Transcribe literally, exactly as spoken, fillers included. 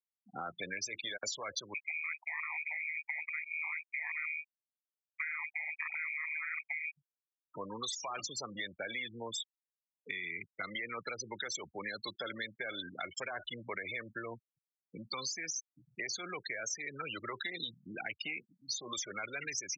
a tenerse que ir a Soacha. Con unos falsos ambientalismos. Eh, también en otras épocas se oponía totalmente al, al fracking, por ejemplo. Entonces, eso es lo que hace, no, yo creo que hay que solucionar las necesidades